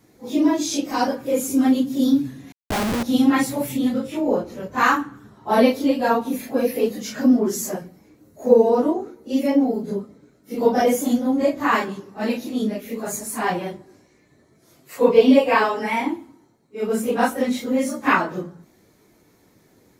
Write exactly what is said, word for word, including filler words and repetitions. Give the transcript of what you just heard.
um pouquinho mais esticado, porque esse manequim é um pouquinho mais fofinho do que o outro, tá? Olha que legal que ficou o efeito de camurça. Couro e veludo. Ficou parecendo um detalhe. Olha que linda que ficou essa saia. Ficou bem legal, né? Eu gostei bastante do resultado.